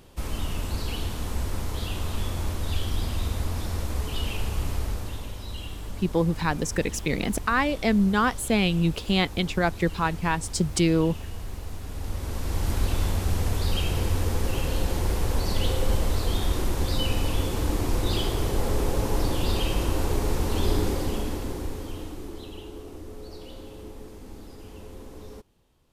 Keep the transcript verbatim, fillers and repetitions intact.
People who've had this good experience. I am not saying you can't interrupt your podcast to do